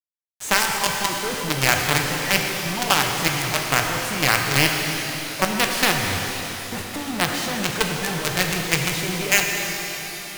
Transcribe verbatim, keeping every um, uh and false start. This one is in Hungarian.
száz hatvanöt milliárd forintot egy normál cégnél használtak szíjártóért, aminek semmi. De tényleg semmi között nem volt eddig egészségügyi